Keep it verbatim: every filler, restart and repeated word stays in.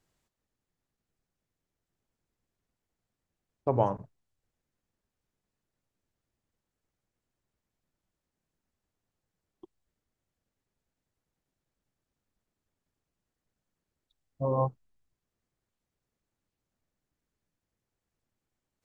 طبعا. اه.